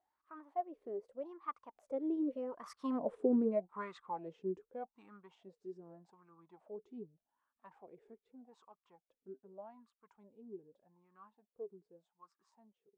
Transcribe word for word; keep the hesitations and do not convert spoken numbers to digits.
From the very first, William had kept steadily in view a scheme of forming a great coalition to curb the ambitious designs of Louis the fourteenth, and for effecting this object, an alliance between England and the United Provinces was essential.